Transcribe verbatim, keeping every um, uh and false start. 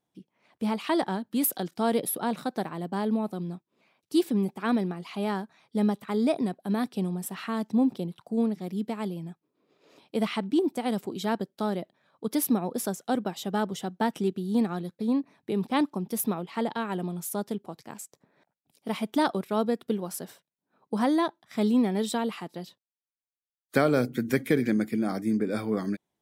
بهالحلقة بيسأل طارق سؤال خطر على بال معظمنا: كيف منتعامل مع الحياة لما تعلقنا بأماكن ومساحات ممكن تكون غريبة علينا؟ إذا حابين تعرفوا إجابة طارق وتسمعوا قصص أربع شباب وشابات ليبيين عالقين، بإمكانكم تسمعوا الحلقة على منصات البودكاست، رح تلاقوا الرابط بالوصف. وهلأ خلينا نرجع لحرر. تعالى بتتذكري لما كنا قاعدين بالقهوة وعم